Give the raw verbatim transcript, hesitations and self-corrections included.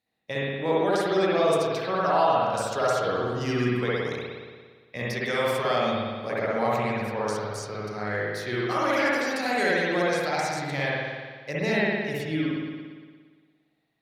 And what works really well is to turn on a stressor really quickly. And to go from, like, I'm walking in the forest, I'm so tired, to, oh my God, there's a tiger, and you run as fast as you can. And then if you